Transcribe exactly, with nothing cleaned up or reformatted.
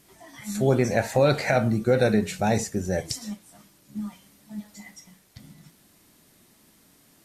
Vor den Erfolg haben die Götter den Schweiß gesetzt.